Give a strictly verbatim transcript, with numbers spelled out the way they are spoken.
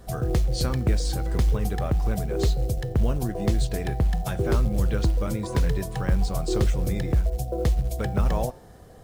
Some guests have complained about cleanliness. One review stated, "I found more dust bunnies than I did friends on social media." But not all.